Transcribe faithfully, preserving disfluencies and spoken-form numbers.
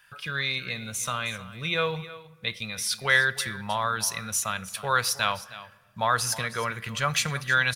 Mercury in the sign of Leo, making a square to Mars in the sign of Taurus. Now, Mars is going to go into the conjunction with Uranus